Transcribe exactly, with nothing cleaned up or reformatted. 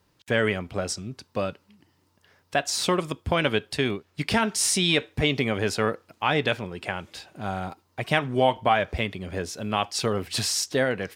very unpleasant, but that's sort of the point of it too. You can't see a painting of his, or I definitely can't. Uh, I can't walk by a painting of his and not sort of just stare at it